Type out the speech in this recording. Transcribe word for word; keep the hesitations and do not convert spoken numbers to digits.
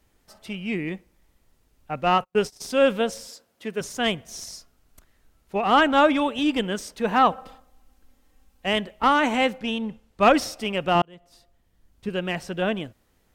to you about this service to the saints. For I know your eagerness to help, and I have been boasting about it to the Macedonians.